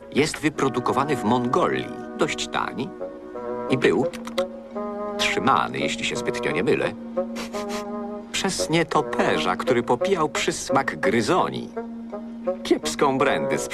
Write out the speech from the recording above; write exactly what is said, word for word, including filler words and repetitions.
Jest wyprodukowany w Mongolii, dość tani. I był trzymany, jeśli się zbytnio nie mylę, przez nietoperza, który popijał przysmak gryzoni. Kiepską brandy